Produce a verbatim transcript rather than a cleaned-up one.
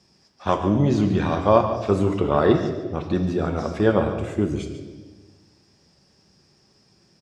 Harumi Sugihara versucht Rai, nachdem sie eine Affäre hatte, für sich.